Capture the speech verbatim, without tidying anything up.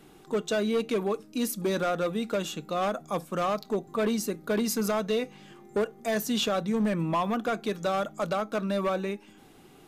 को चाहिए कि वो इस बेरारवी का शिकार अफराद को कड़ी से कड़ी सजा दे और ऐसी शादियों में मावन का किरदार अदा करने वाले